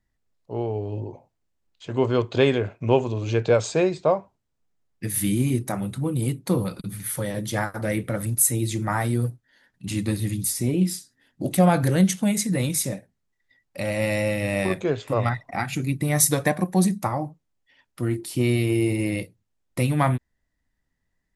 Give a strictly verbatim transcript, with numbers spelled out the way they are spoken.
O... Chegou a ver o trailer novo do G T A seis e tal? Vi, tá muito bonito. Foi adiado aí para vinte e seis de maio de dois mil e vinte e seis, o que é uma grande coincidência. Por É, que você por fala? mais, acho que tenha sido até proposital, porque tem uma